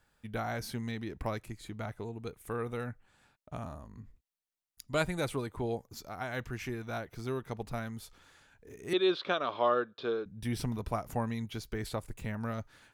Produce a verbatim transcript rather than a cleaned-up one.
you die, I assume maybe it probably kicks you back a little bit further. Um, but I think that's really cool. I, I appreciated that because there were a couple times. It is kind of hard to do some of the platforming just based off the camera.